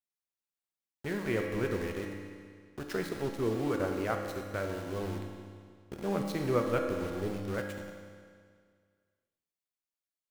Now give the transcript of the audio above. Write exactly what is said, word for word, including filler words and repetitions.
Nearly obliterated, were traceable to a wood on the opposite side of the road, but no one seemed to have left the wood in any direction.